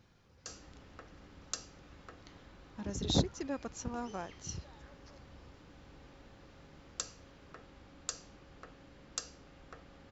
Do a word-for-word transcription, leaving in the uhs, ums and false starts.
разреши тебя поцеловать